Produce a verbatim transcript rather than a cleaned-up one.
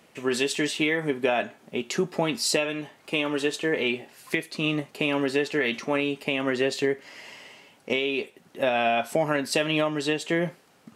The resistors here, we've got a two point seven K ohm resistor, a fifteen K ohm resistor, a twenty K ohm resistor, a uh, four hundred seventy ohm resistor,